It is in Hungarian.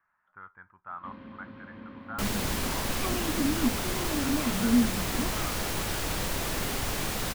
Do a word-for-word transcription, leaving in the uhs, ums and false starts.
történt utána, megtérésed után.